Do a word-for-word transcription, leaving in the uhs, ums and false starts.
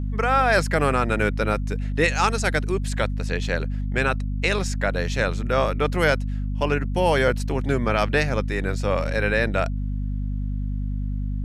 bra älska någon annan, utan att det är en annan sak att uppskatta sig själv, men att älska dig själv, så då, då tror jag att håller du på och gör ett stort nummer av det hela tiden, så är det det enda